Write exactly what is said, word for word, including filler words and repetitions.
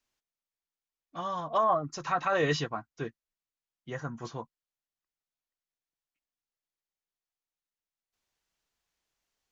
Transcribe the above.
哦哦，这他他也喜欢，对，也很不错。